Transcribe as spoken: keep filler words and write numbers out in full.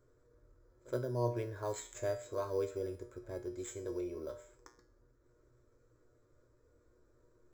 Furthermore, greenhouse chefs who are always willing to prepare the dish in the way you love.